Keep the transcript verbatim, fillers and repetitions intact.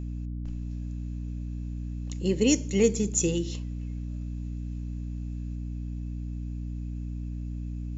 Иврит для детей.